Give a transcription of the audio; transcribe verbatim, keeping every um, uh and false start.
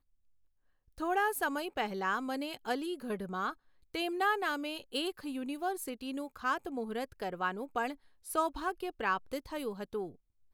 થોડા સમય પહેલાં મને અલીગઢમાં તેમના નામે એક યુનિવર્સિટીનું ખાતમુહૂર્ત કરવાનું પણ સૌભાગ્ય પ્રાપ્ત થયું હતું.